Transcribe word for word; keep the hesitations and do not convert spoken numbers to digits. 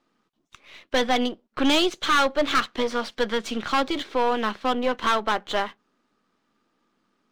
Byddai'n gwneud pawb yn hapus os byddai ti'n codi'r ffôn a ffonio pawb adre.